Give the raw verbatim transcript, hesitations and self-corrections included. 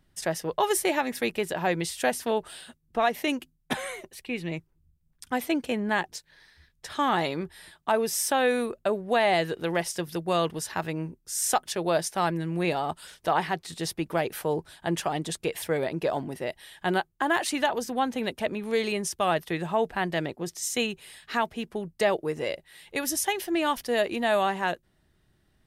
stressful. Obviously, having three kids at home is stressful, but I think, excuse me, I think in that time, I was so aware that the rest of the world was having such a worse time than we are that I had to just be grateful and try and just get through it and get on with it. And and actually that was the one thing that kept me really inspired through the whole pandemic, was to see how people dealt with it. It was the same for me after, you know, I had